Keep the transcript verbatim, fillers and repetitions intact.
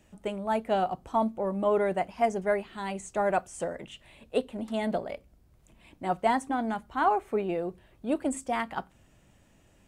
Something like a, a pump or motor that has a very high startup surge. It can handle it. Now, if that's not enough power for you, you can stack up